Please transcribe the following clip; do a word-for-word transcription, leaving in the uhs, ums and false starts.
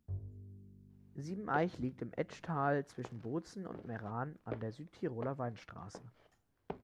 Siebeneich liegt im Etschtal zwischen Bozen und Meran an der Südtiroler Weinstraße.